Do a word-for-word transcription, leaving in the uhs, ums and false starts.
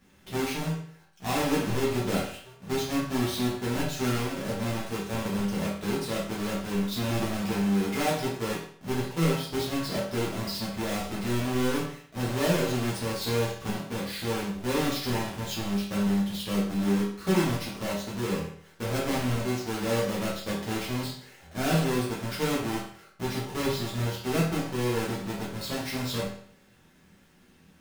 Tuition, I would hold the best. This group will receive the next round of Monaco fundamental updates after the F O M C meeting on January jobs report, with of course this week's update on C P I for January, as well as a retail sales print that's showing very strong consumer spending to start the year pretty much across the board. The headline numbers were well above expectations, as was the control group, which of course is most directly correlated with the consumption sub